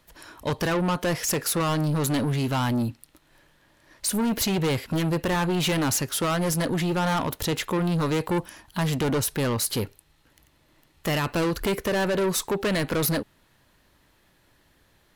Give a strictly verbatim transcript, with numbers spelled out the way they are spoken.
O traumatech sexuálního zneužívání. Svůj příběh v něm vypráví žena sexuálně zneužívaná od předškolního věku až do dospělosti. Terapeutky, které vedou skupiny pro zneužívání